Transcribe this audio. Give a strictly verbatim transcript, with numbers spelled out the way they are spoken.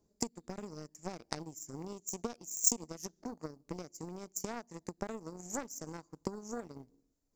Ты тупорылая тварь, Алиса, умнее тебя из Сири даже Google, блять, у меня театр, тупорылый, уволься нахуй, ты уволен.